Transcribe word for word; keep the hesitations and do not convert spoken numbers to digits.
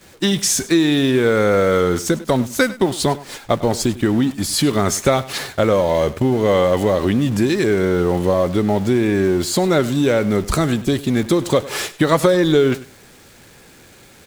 X et euh, soixante-dix-sept pour cent à penser que oui sur Insta. Alors pour euh, avoir une idée, euh, on va demander son avis à notre invité qui n'est autre que Raphaël